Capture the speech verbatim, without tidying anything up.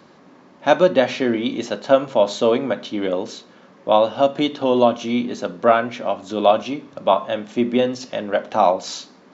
Haberdashery is a term for sewing materials, while herpetology is a branch of zoology about amphibians and reptiles.